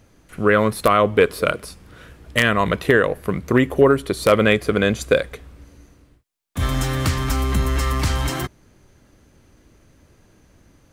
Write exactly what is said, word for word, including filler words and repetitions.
rail and style bit sets, and on material from three quarters to seven eighths of an inch thick.